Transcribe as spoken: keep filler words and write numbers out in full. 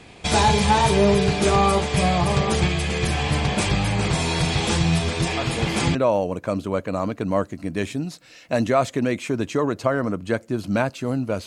Body high your car. I've seen it all when it comes to economic and market conditions, and Josh can make sure that your retirement objectives match your investment.